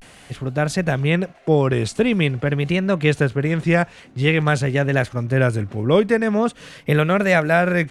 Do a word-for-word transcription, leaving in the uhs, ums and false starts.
disfrutarse también por streaming, permitiendo que esta experiencia llegue más allá de las fronteras del pueblo. Hoy tenemos el honor de hablar